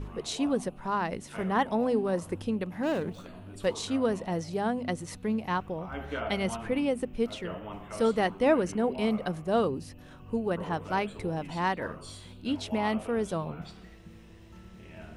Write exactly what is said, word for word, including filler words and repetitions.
But she was surprised, for not only was the kingdom hers, but she was as young as a spring apple and as pretty as a pitcher, so that there was no end of those who would have liked to have had her, each man for his own.